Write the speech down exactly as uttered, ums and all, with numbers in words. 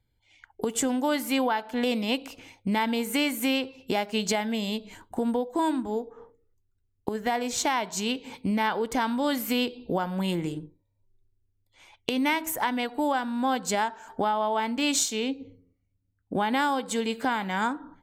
uchunguzi wa clinic na mizizi ya kijamii, kumbukumbu, udhalishaji na utambuzi wa mwili. Inax amekuwa mmoja wa waandishi wanaojulikana